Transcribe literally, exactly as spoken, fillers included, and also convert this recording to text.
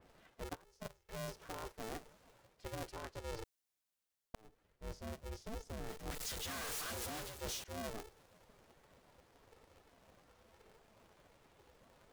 And that's his profit to go talk to these and say, he says to me, like, to John, I'm going to destroy them.